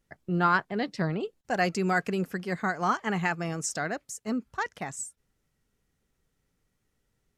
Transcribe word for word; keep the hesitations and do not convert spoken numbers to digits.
not an attorney, but I do marketing for Gearhart Law, and I have my own startups and podcasts.